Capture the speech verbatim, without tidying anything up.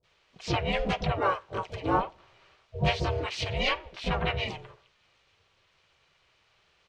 s'havien de trobar al Tirol des d'en Massaria sobrevivint.